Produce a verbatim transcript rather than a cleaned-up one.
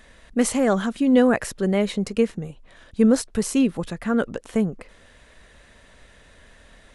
Miss Hale, have you no explanation to give me? You must perceive what I cannot but think.